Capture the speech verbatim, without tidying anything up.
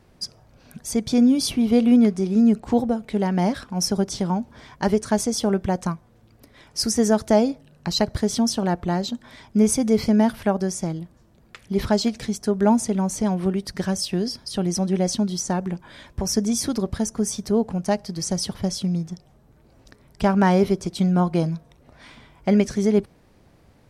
Ses pieds nus suivaient l'une des lignes courbes que la mère, en se retirant, avait tracées sur le platin. Sous ses orteils, à chaque pression sur la plage, naissaient d'éphémères fleurs de sel. Les fragiles cristaux blancs s'élançaient en volutes gracieuses sur les ondulations du sable pour se dissoudre presque aussitôt au contact de sa surface humide. Car Maëve était une Morgaine. Elle maîtrisait les